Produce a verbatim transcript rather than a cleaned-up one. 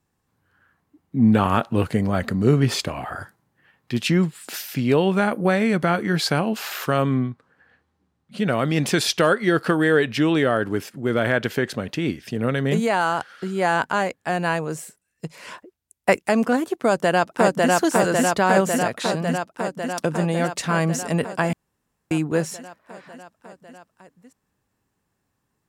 not looking like a movie star. Did you feel that way about yourself from, you know, I mean, to start your career at Juilliard with, with I had to fix my teeth, you know what I mean? Yeah, yeah. I and I was, I, I'm glad you brought that up. Brought that this up, was the that style up, section that up, that up, of the New York Times, and it, I was